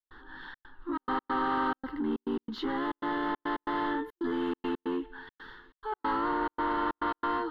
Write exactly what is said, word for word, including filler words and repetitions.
rock me gently. Oh,